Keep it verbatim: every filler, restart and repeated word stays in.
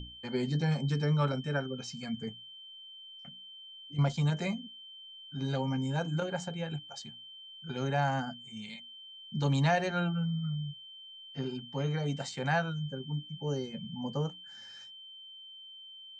Eh, pero Yo te, yo te vengo a plantear algo lo siguiente. Imagínate, la humanidad logra salir al espacio, logra eh, dominar el, el poder gravitacional de algún tipo de motor